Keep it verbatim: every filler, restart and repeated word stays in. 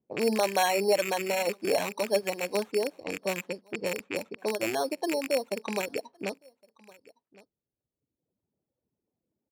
mi mamá y mi hermana estudiaban cosas de negocios, entonces, pues, yo decía así como de: "No, yo también voy a ser como ella", ¿no?